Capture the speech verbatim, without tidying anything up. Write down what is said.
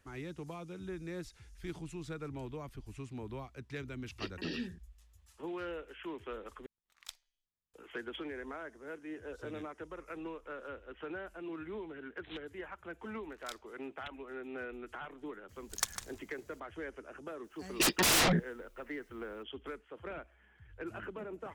معيات وبعض الناس في خصوص هذا الموضوع، في خصوص موضوع التلامذة مش قاعدة. هو شوف سيدة سونيا اللي معاك بهذه انا نعتبر انه سناء انه اليوم الازمه هذه حقنا كل يوم نتعاركوا نتعاملوا نتعرضوا لها. فهمت انت كنت تتبع شويه في الاخبار وتشوف قضيه السترات الصفراء، الاخبار نتاعهم